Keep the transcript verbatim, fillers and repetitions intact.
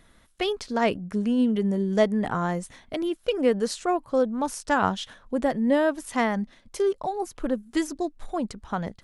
Faint light gleamed in the leaden eyes, and he fingered the straw-coloured moustache with that nervous hand till he almost put a visible point upon it.